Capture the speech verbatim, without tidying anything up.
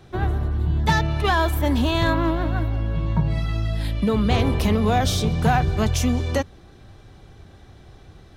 that dwells in him. No man can worship God but through the